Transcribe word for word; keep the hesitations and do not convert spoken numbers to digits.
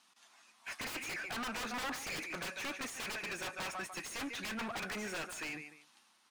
В-третьих, она должна усилить подотчетность Совета Безопасности всем членам Организации.